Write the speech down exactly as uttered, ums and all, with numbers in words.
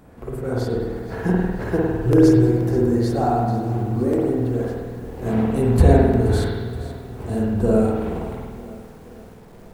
Professor, listening to the sounds of great interest and intentness, and uh,